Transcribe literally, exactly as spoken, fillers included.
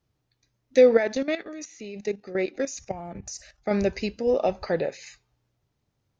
The regiment received a great response from the people of Cardiff.